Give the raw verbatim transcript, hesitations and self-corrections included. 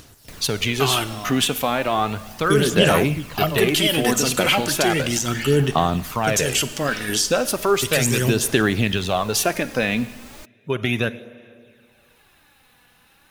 So Jesus oh, no. crucified on Thursday, you know, the on day before the special Sabbath, on, good on Friday. Potential partners. That's the first thing that this theory hinges on. The second thing would be that